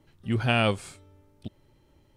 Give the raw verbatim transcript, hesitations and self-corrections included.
you have